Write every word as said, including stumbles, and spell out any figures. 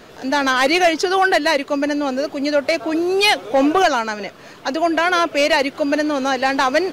എന്താണ് അരി കഴിച്ചതുകൊണ്ടല്ല അരിക്കൊമ്പൻ എന്ന് വന്നത്. കുഞ്ഞു തൊട്ടേ കുഞ്ഞ് കൊമ്പുകളാണ് അവന്, അതുകൊണ്ടാണ് ആ പേര് അരിക്കൊമ്പൻ എന്ന് വന്നത്. അല്ലാണ്ട് അവൻ